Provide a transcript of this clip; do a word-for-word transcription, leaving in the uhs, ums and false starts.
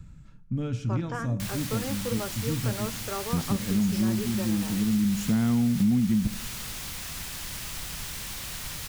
Mas per tant, es dona informació que no es troba als diccionaris generals. Muito